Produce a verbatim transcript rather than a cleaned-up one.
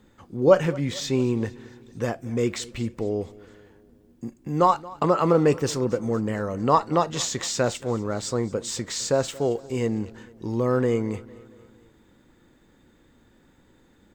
What have you seen that makes people not, I'm, I'm going to make this a little bit more narrow, not not just successful in wrestling, but successful in learning